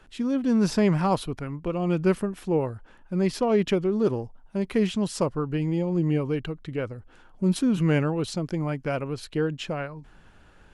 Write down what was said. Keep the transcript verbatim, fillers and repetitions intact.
She lived in the same house with him, but on a different floor, and they saw each other little, an occasional supper being the only meal they took together, when Sue's manner was something like that of a scared child.